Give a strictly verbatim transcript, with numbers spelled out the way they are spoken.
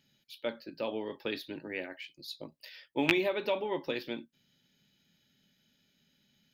respect to double replacement reactions. So when we have a double replacement,